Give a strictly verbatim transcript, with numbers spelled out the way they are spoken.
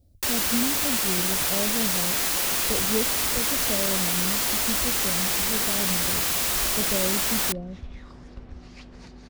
Now do not agree with all their hearts, but wish for the ceremony to keep the sins of the godmothers, the those who dwell